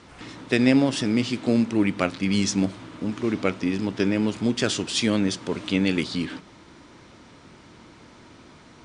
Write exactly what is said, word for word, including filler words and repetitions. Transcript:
Tenemos en México un pluripartidismo, un pluripartidismo, tenemos muchas opciones por quién elegir.